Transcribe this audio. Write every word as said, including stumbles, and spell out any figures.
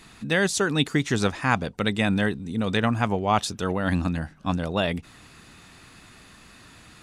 They're certainly creatures of habit, but again, they're you know they don't have a watch that they're wearing on their on their leg.